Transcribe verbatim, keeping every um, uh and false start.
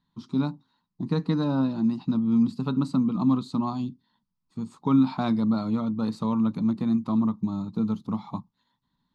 مشكلة. كده كده يعني احنا بنستفاد مثلا بالقمر الصناعي في, في كل حاجة بقى، يقعد بقى يصور لك أماكن أنت عمرك ما تقدر تروحها.